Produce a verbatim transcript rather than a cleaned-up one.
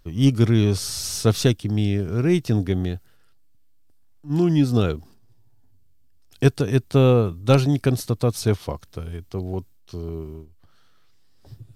игры со всякими рейтингами, ну, не знаю. Это, это даже не констатация факта. Это вот...